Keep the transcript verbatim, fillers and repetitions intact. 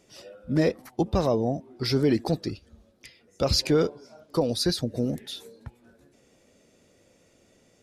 Mais, auparavant, je vais les compter, parce que, quand on sait son compte…